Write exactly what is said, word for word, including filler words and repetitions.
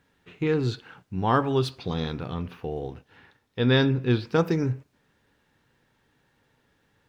His marvelous plan to unfold. And then there's nothing